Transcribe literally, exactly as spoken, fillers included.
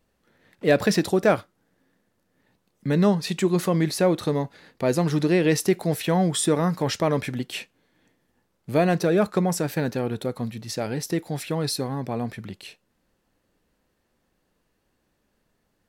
Et après, c'est trop tard. Maintenant, si tu reformules ça autrement, par exemple, je voudrais rester confiant ou serein quand je parle en public. Va à l'intérieur, comment ça fait à l'intérieur de toi quand tu dis ça? Rester confiant et serein en parlant en public.